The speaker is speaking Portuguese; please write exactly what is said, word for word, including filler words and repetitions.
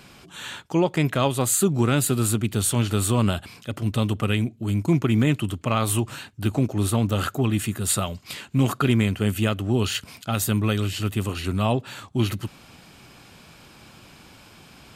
coloca em causa a segurança das habitações da zona, apontando para o incumprimento de prazo de conclusão da requalificação. Num requerimento enviado hoje à Assembleia Legislativa Regional, os deputados